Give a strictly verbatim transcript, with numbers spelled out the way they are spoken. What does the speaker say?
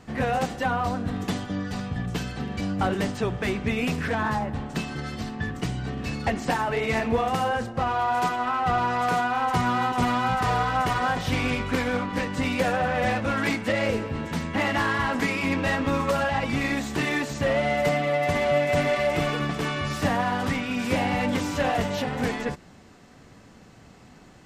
Curved down, a little baby cried, and Sally Ann was born. She grew prettier every day, and I remember what I used to say. Sally Ann, you're such a pretty